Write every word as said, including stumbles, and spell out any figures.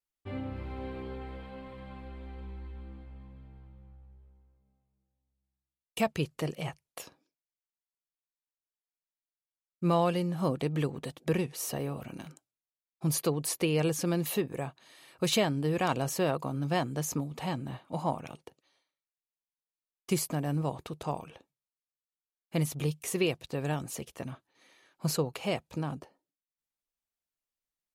Kapitel ett. Malin hörde blodet brusa i öronen. Hon stod stel som en fura och kände hur allas ögon vändes mot henne och Harald. Tystnaden var total. Hennes blick svepte över ansiktena. Hon såg häpnad,